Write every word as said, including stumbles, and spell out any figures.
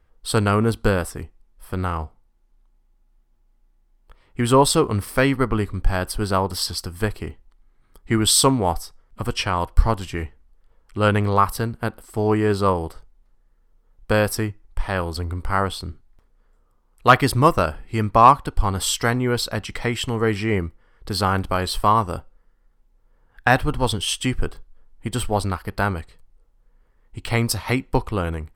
so known as Bertie for now. He was also unfavourably compared to his elder sister Vicky, who was somewhat of a child prodigy, learning Latin at four years old. Bertie pales in comparison. Like his mother, he embarked upon a strenuous educational regime designed by his father. Edward wasn't stupid, he just wasn't academic. He came to hate book learning